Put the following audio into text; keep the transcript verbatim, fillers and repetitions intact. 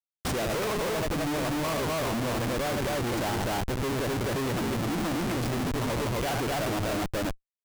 Siellä voi olla maailman ne käytetään ja sitten siihen ihan käsittämätön